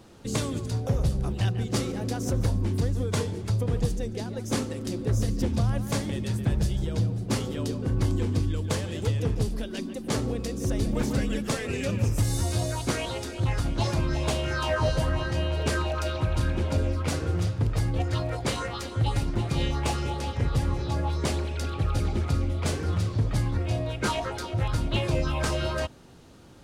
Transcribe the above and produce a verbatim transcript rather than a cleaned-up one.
I'm not B G, I got some friends with me from a distant galaxy that came to set your mind free. And it's that Geo, Geo, Geo, Geo, with the blue collective going insane. We're bringing craniums.